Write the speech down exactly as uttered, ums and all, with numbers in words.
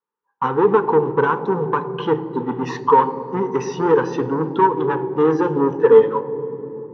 Aveva comprato un pacchetto di biscotti e si era seduto in attesa del treno.